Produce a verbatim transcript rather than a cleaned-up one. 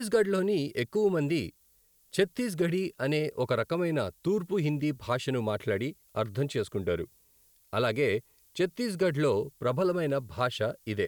ఛత్తీస్గఢ్లోని ఎక్కువ మంది ఛత్తీస్గఢీ అనే ఒక రకమైన తూర్పు హిందీ భాషను మాట్లాడి అర్థం చేసుకుంటారు, అలాగే ఛత్తీస్గఢ్లో ప్రబలమైన భాష ఇదే.